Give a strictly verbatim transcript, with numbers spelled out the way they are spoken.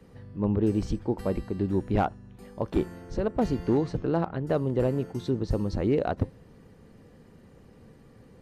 memberi risiko kepada kedua-dua pihak. Okey, selepas itu, setelah anda menjalani kursus bersama saya atau